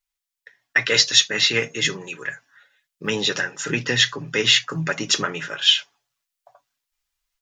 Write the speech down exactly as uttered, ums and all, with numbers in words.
Aquesta espècie és omnívora: menja tant fruites com peix com petits mamífers.